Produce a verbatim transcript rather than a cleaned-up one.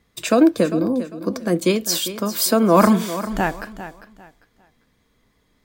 Девчонки, ну, буду надеяться, что все норм. Так.